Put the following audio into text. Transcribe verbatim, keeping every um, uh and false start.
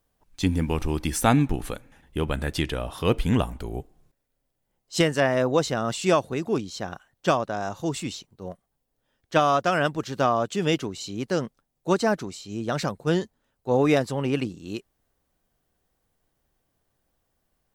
今天播出第三部分，由本台记者和平朗读。现在我想需要回顾一下赵的后续行动。赵当然不知道军委主席邓、国家主席杨尚昆、国务院总理李